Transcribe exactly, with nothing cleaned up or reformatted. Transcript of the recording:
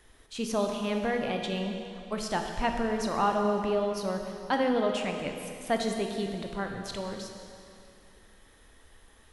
She sold Hamburg edging, or stuffed peppers, or automobiles, or other little trinkets, such as they keep in department stores.